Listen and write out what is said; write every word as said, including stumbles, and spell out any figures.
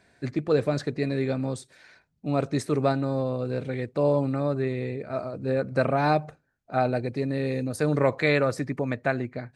el tipo de fans que tiene, digamos, un artista urbano de reggaetón, ¿no? De, ah, de, de rap, a la que tiene, no sé, un rockero así tipo Metallica.